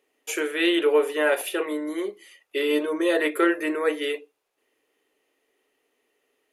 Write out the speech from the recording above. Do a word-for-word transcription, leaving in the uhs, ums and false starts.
Achevé, il revient à Firminy et est nommé à l'école des Noyers.